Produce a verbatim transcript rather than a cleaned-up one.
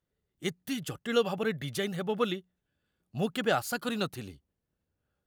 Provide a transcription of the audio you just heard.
ଏତେ ଜଟିଳ ଭାବରେ ଡିଜାଇନ୍ ହେବ ବୋଲି ମୁଁ କେବେ ଆଶା କରି ନଥିଲି!